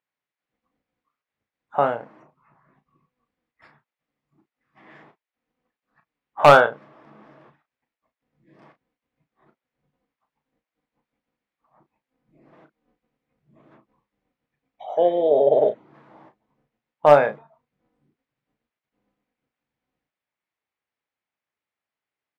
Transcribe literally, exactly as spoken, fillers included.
はい。はい。ほう。はい。